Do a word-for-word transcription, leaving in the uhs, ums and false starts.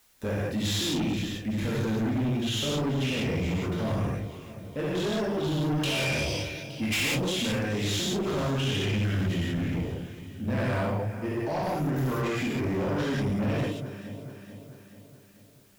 that deceased because they're reading suddenly change over time. An example is the word channel. It once meant a simple conversation between two people. Now, it often refers to a larger humanity